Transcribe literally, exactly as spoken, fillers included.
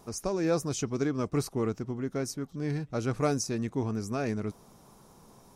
Стало ясно, що потрібно прискорити публікацію книги, адже Франція нікого не знає і не розуміє.